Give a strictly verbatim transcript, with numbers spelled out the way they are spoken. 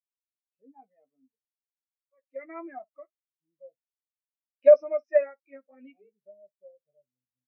आ गया बंद। क्या नाम है आपका? क्या समस्या है आपकी यहाँ पानी की? समस्या